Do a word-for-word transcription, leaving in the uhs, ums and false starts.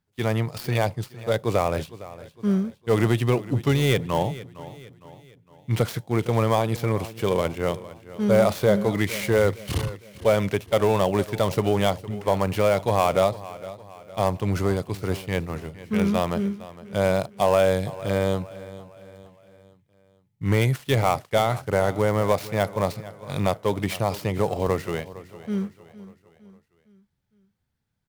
ti na něm asi nějakým způsobem jako záleží. Mm. Jo, kdyby ti bylo úplně jedno, no, tak se kvůli tomu nemá ani cenu rozčilovat, že jo. Mm. To je asi jako když pojem teďka dolů na ulici, tam se budou nějak dva manželé jako hádat a vám to může být jako srdečně jedno, že jo, mm. neznáme. Mm. Eh, ale eh, my v těch hádkách reagujeme vlastně jako na, na to, když nás někdo ohrožuje. Mm.